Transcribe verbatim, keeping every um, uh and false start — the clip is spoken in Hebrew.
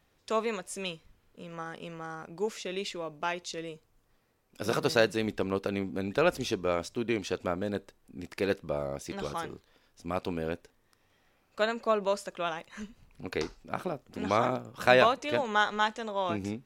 טוב עם עצמי, עם, ה, עם הגוף שלי שהוא הבית שלי. אז איך את עושה את זה עם מתאמנות? אני, אני מתאר לעצמי שבסטודיו שאת מאמנת נתקלת בסיטואציה הזאת. נכון. אז מה את אומרת? קודם כל בואו סתכלו עליי. אוקיי, אחלה. דוגמה חיה. בואו תראו מה, מה אתן רואות.